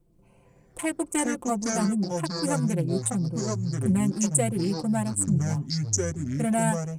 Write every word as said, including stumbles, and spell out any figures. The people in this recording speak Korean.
탈북자를 거부하는 학부형들의 요청으로 그는 일자리를 잃고 말았습니다. 그러나